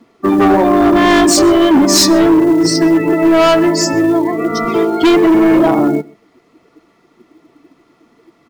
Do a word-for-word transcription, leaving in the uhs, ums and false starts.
Born as innocence and glorious light, giving love